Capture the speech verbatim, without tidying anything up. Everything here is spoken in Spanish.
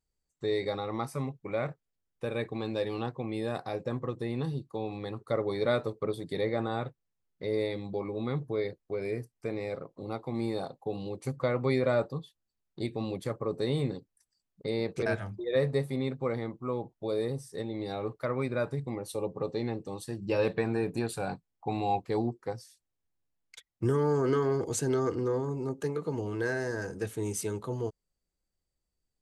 de ganar masa muscular, te recomendaría una comida alta en proteínas y con menos carbohidratos, pero si quieres ganar eh, en volumen, pues puedes tener una comida con muchos carbohidratos y con mucha proteína. Eh, pero si Claro. quieres definir, por ejemplo, puedes eliminar los carbohidratos y comer solo proteína, entonces ya depende de ti, o sea, como que buscas. No, no, o sea, no, no, no tengo como una definición como